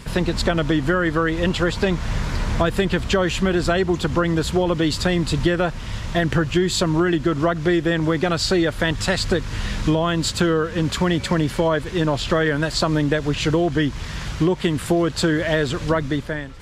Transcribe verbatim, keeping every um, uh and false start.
I think it's going to be very, very interesting. I think if Joe Schmidt is able to bring this Wallabies team together and produce some really good rugby, then we're going to see a fantastic Lions tour in twenty twenty-five in Australia, and that's something that we should all be looking forward to as rugby fans.